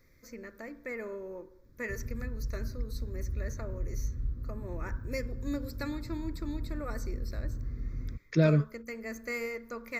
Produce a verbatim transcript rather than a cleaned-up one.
cocina Thai, pero, pero es que me gustan su, su mezcla de sabores. Como me, me gusta mucho, mucho, mucho lo ácido, ¿sabes? Claro. Todo que tenga este toque